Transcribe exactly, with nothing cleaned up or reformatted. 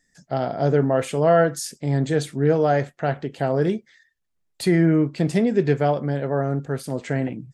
uh, other martial arts, and just real life practicality to continue the development of our own personal training.